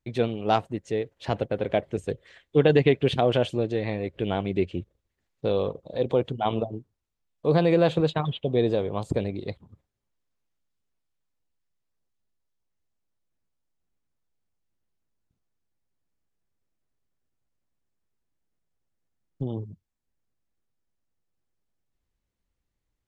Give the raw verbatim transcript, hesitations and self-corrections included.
একজন লাফ দিচ্ছে, সাঁতার টাতার কাটতেছে। তো ওটা দেখে একটু সাহস আসলো যে হ্যাঁ একটু নামই দেখি। তো এরপর একটু নামলাম। ওখানে গেলে আসলে সাহসটা বেড়ে যাবে মাঝখানে গিয়ে। হুম